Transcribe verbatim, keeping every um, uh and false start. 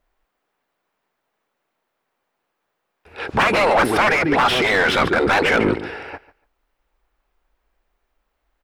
Breaking with thirty plus years of convention,